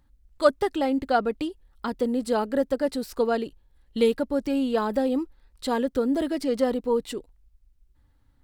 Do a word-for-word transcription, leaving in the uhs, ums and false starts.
కొత్త క్లయింట్ కాబట్టి అతన్ని జాగ్రత్తగా చూసుకోవాలి, లేకపోతే ఈ ఆదాయం చాలా తొందరగా చేజారిపోవచ్చు.